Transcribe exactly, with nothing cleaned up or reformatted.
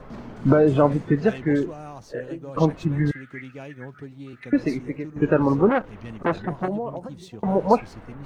Bah, j'ai envie de te dire que euh, quand tu lui c'est c'est totalement le bonheur. Parce que pour moi, en fait, moi, moi